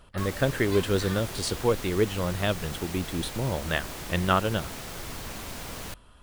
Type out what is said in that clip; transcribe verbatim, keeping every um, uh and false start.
and the country which was enough to support the original inhabitants will be too small now, and not enough.